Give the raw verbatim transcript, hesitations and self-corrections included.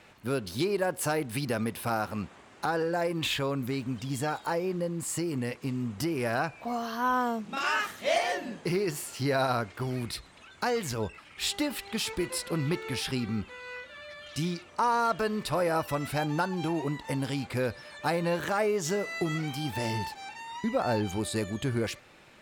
wird jederzeit wieder mitfahren. Allein schon wegen dieser einen Szene, in der... Oha. Mach hin! Ist ja gut. Also, Stift gespitzt und mitgeschrieben. Die Abenteuer von Fernando und Enrique. Eine Reise um die Welt. Überall, wo es sehr gute Hörspiele